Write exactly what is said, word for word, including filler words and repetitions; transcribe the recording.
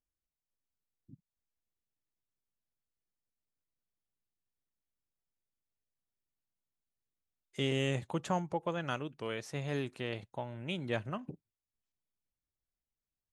Eh, escucha un poco de Naruto, ese es el que es con ninjas, ¿no?